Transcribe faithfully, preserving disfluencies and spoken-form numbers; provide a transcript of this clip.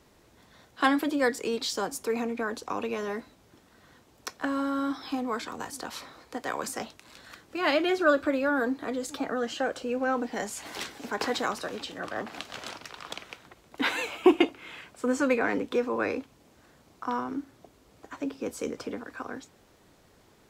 one hundred fifty yards each, so that's three hundred yards altogether. Uh, hand wash, all that stuff that they always say. But yeah, it is really pretty urn. I just can't really show it to you well because if I touch it, I'll start itching real bad. So this will be going in the giveaway. Um, I think you can see the two different colors.